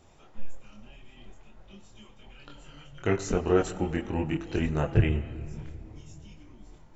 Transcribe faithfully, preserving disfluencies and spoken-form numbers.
как собрать кубик рубик три на три